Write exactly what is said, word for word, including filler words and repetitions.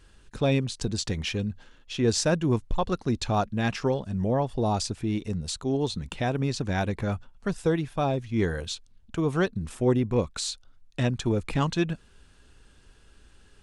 claims to distinction. She is said to have publicly taught natural and moral philosophy in the schools and academies of Attica for thirty-five years, to have written forty books, and to have counted